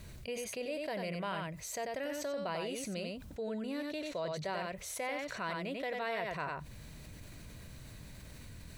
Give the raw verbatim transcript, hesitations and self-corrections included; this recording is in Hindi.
इस किले का निर्माण सत्रह सौ बाईस में पूर्णिया के फौजदार सैफ खान ने करवाया था।